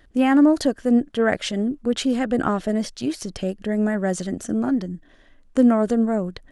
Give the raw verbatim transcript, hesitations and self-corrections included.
The animal took the direction which he had been oftenest used to take during my residence in London, the northern road,